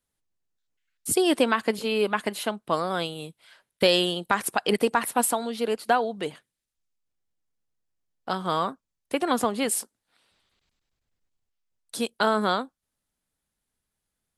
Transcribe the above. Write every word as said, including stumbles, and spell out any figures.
Sim, tem marca de marca de champanhe, tem participa... ele tem participação nos direitos da Uber. Aham. Tem tem noção disso? Que, aham.